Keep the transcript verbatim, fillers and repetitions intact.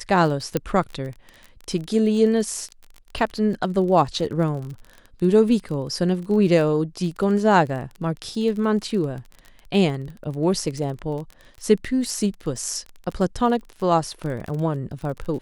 Scalos the proctor, Tigellinus captain of the watch at Rome, Ludovico, son of Guido di Gonzaga, Marquis of Mantua, and, of worse example, Speusippus, a Platonic philosopher and one of our popes.